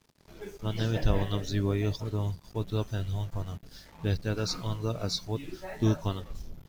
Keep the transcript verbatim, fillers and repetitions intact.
من نمی توانم زیبایی خود را پنهان کنم، بهتر است آن را از خود دور کنم.